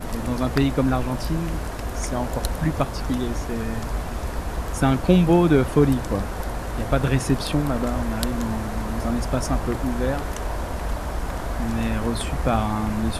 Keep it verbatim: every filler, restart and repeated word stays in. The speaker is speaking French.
Et dans un pays comme l'Argentine, c'est encore plus particulier. C'est un combo de folie, quoi. Il n'y a pas de réception là-bas. On arrive dans, dans un espace un peu ouvert. On est reçu par un monsieur